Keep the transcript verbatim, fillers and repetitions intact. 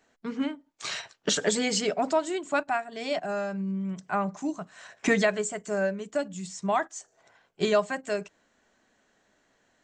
Mmh mh. Je j'ai j'ai entendu une fois parler, hem, à un cours qu'il y avait cette, heu, méthode du SMART et en fait, heu